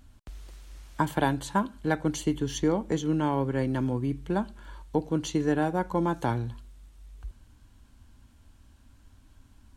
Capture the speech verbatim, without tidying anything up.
A França, la Constitució és una obra inamovible o considerada com a tal.